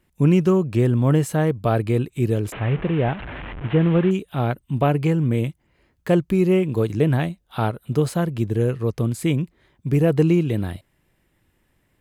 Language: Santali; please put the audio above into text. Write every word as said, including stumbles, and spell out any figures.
ᱩᱱᱤᱫᱚ ᱜᱮᱞᱢᱚᱲᱮᱥᱟᱭ ᱵᱟᱨᱜᱮᱞ ᱤᱨᱟᱹᱞ ᱥᱟᱹᱦᱤᱛ ᱨᱮᱭᱟᱜ ᱡᱟᱱᱩᱣᱟᱨᱤ ᱟᱨ ᱵᱟᱨᱜᱮᱞ ᱢᱮ ᱠᱟᱞᱯᱤ ᱨᱮ ᱜᱚᱡ ᱞᱮᱱᱟᱭ ᱟᱨ ᱫᱚᱥᱟᱨ ᱜᱤᱫᱽᱨᱟᱹ ᱨᱚᱛᱚᱱ ᱥᱤᱝ ᱵᱤᱨᱟᱹᱫᱟᱹᱞᱤ ᱞᱮᱱᱟᱭ ᱾